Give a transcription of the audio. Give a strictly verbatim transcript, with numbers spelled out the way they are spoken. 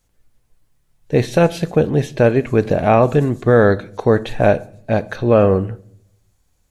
They subsequently studied with the Alban Berg Quartet at Cologne.